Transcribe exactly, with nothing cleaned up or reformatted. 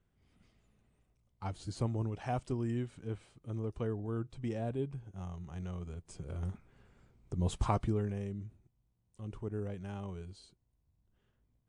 Obviously, someone would have to leave if another player were to be added. Um, I know that uh, the most popular name on Twitter right now is